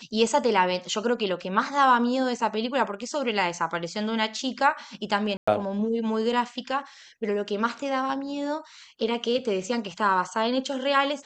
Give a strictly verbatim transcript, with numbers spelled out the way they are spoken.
Y esa te la ven. Yo creo que lo que más daba miedo de esa película, porque es sobre la desaparición de una chica y también es Claro. como muy, muy gráfica, pero lo que más te daba miedo era que te decían que estaba basada en hechos reales,